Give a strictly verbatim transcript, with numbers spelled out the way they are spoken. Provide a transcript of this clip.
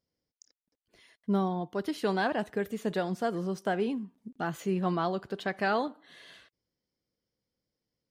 No, potešil návrat Curtisa Jonesa do zostavy. Asi ho málo kto čakal.